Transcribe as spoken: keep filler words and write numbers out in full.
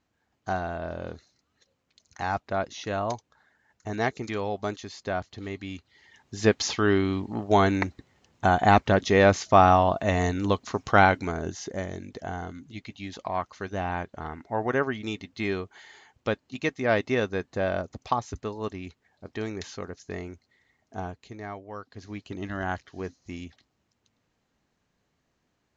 uh, app.shell, and that can do a whole bunch of stuff to maybe zip through one uh, app.js file and look for pragmas, and um, you could use awk for that, um, or whatever you need to do. But you get the idea that uh, the possibility of doing this sort of thing uh, can now work, because we can interact with the